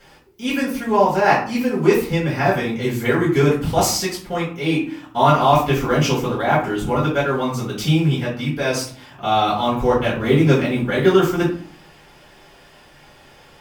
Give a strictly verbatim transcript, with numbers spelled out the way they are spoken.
Even through all that, even with him having a very good plus six point eight on-off differential for the Raptors, one of the better ones on the team, he had the best uh, on-court net rating of any regular for the...